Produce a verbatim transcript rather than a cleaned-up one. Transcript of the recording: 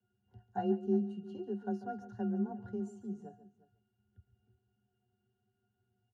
a été étudié de façon extrêmement précise.